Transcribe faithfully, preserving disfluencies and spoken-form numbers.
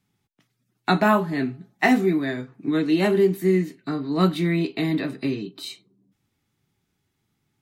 About him, everywhere, were the evidences of luxury and of age.